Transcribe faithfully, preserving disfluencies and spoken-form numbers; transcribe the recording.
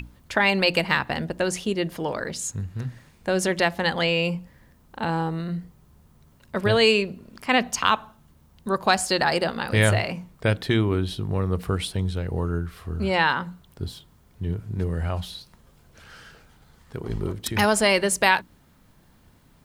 try and make it happen. But those heated floors, mm-hmm. those are definitely um, a really yeah. kind of top requested item, I would yeah. say. That too was one of the first things I ordered for yeah. this new newer house that we moved to. I will say this bath